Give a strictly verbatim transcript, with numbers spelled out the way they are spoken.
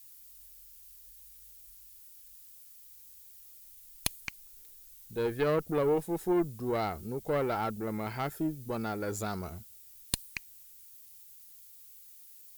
Ɖeviawo kple wo fofo ɖua nukɔ le agble me hafi gbɔna le zã me.